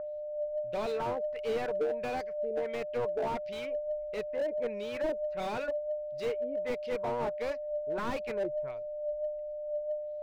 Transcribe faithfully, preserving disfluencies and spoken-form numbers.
द last एयरबेंडरक cinematography एतेक नीरस छल जे ई देखेबाक लायक नहि छल।